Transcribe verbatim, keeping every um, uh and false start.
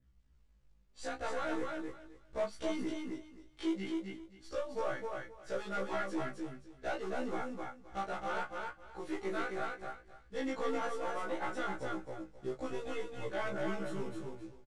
Shatawale, Popskini, Kidi, Stoneboy, Sabina Martin, Daddy Lumba, Patapara, Kofi Kinata, Nini Kolas, Atanta, you couldn't eat Ghana.